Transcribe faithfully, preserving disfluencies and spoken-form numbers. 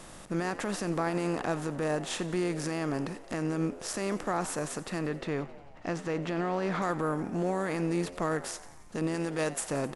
The mattress and binding of the bed should be examined and the same process attended to, as they generally harbor more in these parts than in the bedstead.